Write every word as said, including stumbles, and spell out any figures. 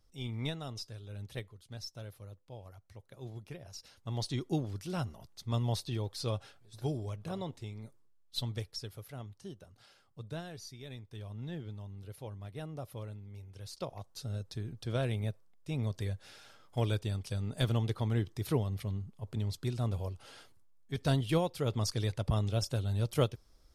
Ingen anställer en trädgårdsmästare för att bara plocka ogräs. Man måste ju odla något. Man måste ju också vårda någonting som växer för framtiden. Och där ser inte jag nu någon reformagenda för en mindre stat. Ty- tyvärr ingenting åt det hållet egentligen, även om det kommer utifrån från opinionsbildande håll. Utan jag tror att man ska leta på andra ställen. Jag tror att